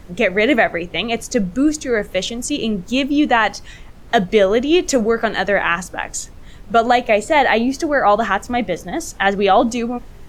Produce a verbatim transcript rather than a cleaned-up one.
get rid of everything. It's to boost your efficiency and give you that ability to work on other aspects. But like I said, I used to wear all the hats in my business, as we all do.